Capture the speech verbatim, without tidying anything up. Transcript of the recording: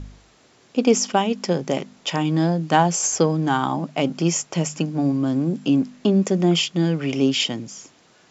IT is vital that China does so now at this testing moment in International relations